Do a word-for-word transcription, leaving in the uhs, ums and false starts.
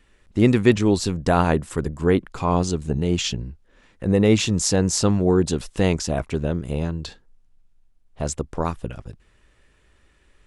The individuals have died for the great cause of the nation, and the nation sends some words of thanks after them and has the profit of it.